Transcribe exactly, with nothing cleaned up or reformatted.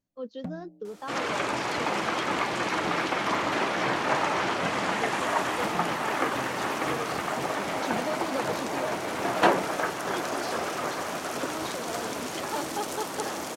我觉得得到的是只不过做的不是对的，对自身。